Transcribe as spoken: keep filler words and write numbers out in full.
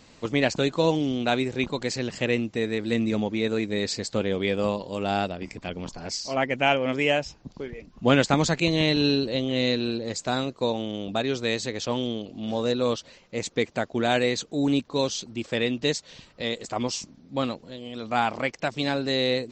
Pues mira, estoy con David Rico, que es el gerente de Blendium Oviedo y de Sestore Oviedo. Hola David, ¿qué tal? ¿Cómo estás? Hola, ¿qué tal? Buenos días. Muy bien. Bueno, estamos aquí en el, en el stand con varios D S que son modelos espectaculares, únicos, diferentes. Eh, estamos, bueno, en la recta final de,